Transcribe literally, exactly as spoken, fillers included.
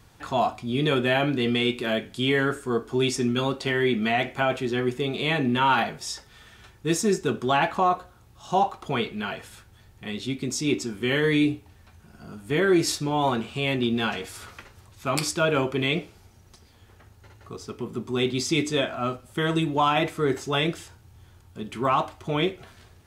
Hawk, you know them. They make uh, gear for police and military, mag pouches, everything, and knives. This is the Blackhawk Hawk Point knife. And as you can see, it's a very, uh, very small and handy knife. Thumb stud opening. Close up of the blade. You see it's a, a fairly wide for its length. A drop point.